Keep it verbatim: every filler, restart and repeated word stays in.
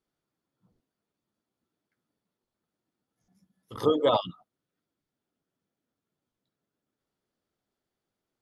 Regarde.